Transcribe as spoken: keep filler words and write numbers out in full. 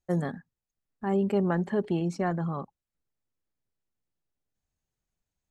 真的，它应该蛮特别一下的哈。